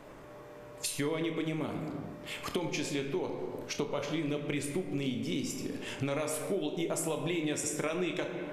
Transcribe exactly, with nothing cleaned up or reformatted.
Все они понимают, в том числе то, что пошли на преступные действия, на раскол и ослабление страны как